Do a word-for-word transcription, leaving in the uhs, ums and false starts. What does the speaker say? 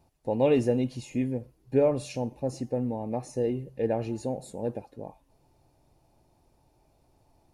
Pendant les années qui suivent, Burles chante principalement à Marseille, élargissant son répertoire.